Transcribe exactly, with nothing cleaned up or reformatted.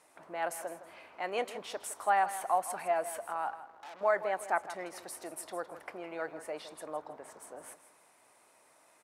of Madison. And the internships class also has uh, more advanced opportunities for students to work with community organizations and local businesses.